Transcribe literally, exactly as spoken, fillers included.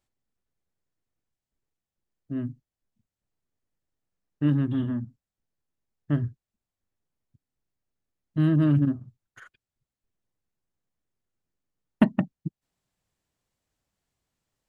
हम्म हम्म हम्म हम्म हम्म हम्म हम्म हम्म, हम्म।